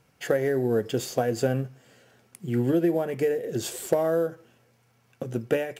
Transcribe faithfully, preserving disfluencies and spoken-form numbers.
tray here where it just slides in. You really want to get it as far of the back